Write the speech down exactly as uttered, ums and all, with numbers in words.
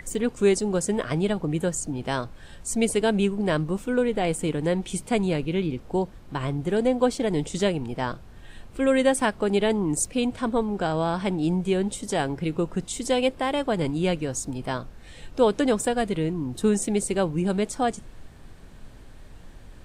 스를 구해준 것은 아니라고 믿었습니다. 스미스가 미국 남부 플로리다에서 일어난 비슷한 이야기를 읽고 만들어낸 것이라는 주장입니다. 플로리다 사건이란 스페인 탐험가와 한 인디언 추장 그리고 그 추장의 딸에 관한 이야기였습니다. 또 어떤 역사가들은 존 스미스가 위험에 처하지